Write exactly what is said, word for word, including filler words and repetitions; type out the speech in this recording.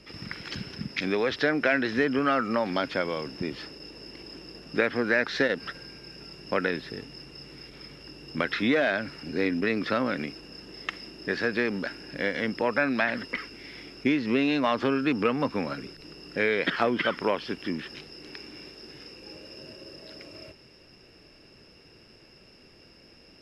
In the Western countries, they do not know much about this. Therefore, they accept what I say. But here, they bring so many. There's such an important man. He is bringing authority Brahma Kumari, a house of prostitution.